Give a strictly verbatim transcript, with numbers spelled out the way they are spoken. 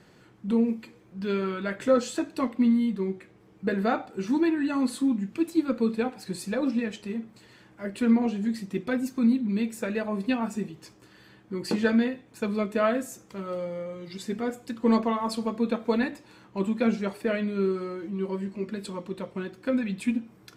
donc de la cloche Subtank Mini, donc Belvap. Je vous mets le lien en dessous du petit vapoteur parce que c'est là où je l'ai acheté. Actuellement, j'ai vu que c'était pas disponible, mais que ça allait revenir assez vite. Donc si jamais ça vous intéresse, euh, je sais pas, peut-être qu'on en parlera sur vapoteur point net. En tout cas, je vais refaire une, une revue complète sur vapoteur point net comme d'habitude.